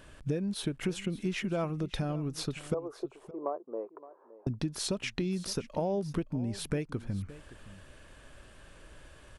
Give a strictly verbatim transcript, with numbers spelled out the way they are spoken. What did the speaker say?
Then Sir Tristram issued out of the town with such felicity he might make, and did such deeds that all Brittany spake of him.